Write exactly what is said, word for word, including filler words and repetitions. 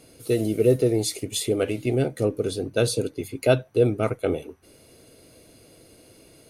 Té llibreta d'inscripció marítima que el presentà certificat d'embarcament.